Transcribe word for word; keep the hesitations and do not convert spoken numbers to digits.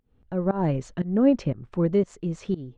Arise, anoint him, for this is he.